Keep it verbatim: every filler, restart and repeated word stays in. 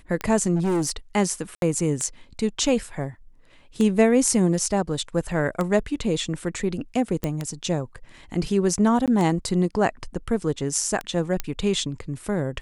her cousin used, as the phrase is, to chaff her. He very soon established with her a reputation for treating everything as a joke, and he was not a man to neglect the privileges such a reputation conferred.